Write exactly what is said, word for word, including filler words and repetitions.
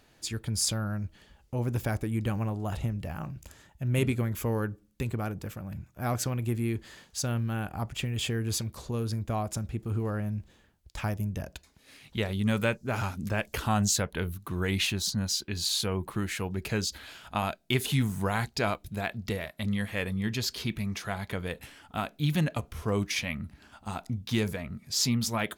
your concern over the fact that you don't want to let him down. And maybe going forward, think about it differently. Alex, I want to give you some uh, opportunity to share just some closing thoughts on people who are in tithing debt. Yeah, you know, that uh, that concept of graciousness is so crucial because uh, if you've racked up that debt in your head and you're just keeping track of it, uh, even approaching uh, giving seems like